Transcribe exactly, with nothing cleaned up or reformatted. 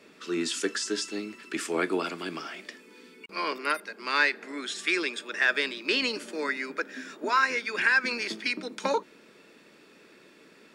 Please fix this thing before I go out of my mind. Oh, not that my bruised feelings would have any meaning for you, but why are you having these people poke?